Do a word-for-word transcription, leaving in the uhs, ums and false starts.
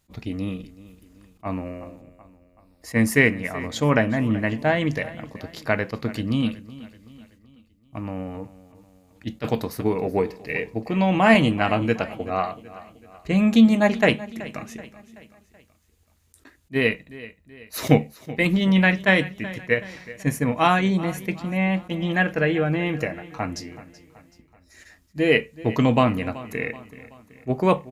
時に、あの、先生にあの将来何になりたいみたいなこと聞かれた時に、あの、言ったことをすごい覚えてて、僕の前に並んでた子が、ペンギンになりたいって言ったんですよ。で、そう、ペンギンになりたいって言ってて、先生も、ああ、いいね、素敵ね、ペンギンになれたらいいわね、みたいな感じ。で、僕の番になって、僕は